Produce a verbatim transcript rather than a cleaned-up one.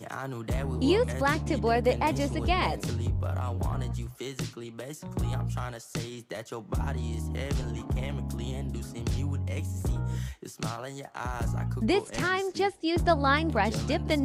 I knew that we use black to blur the edges again. But I wanted you physically. Basically, I'm trying to say is that your body is heavenly, chemically inducing me with ecstasy. Your smile in your eyes, I could This time, just use the line brush, dip the